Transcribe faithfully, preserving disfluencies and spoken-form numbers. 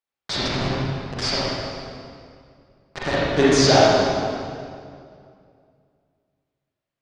Pensate.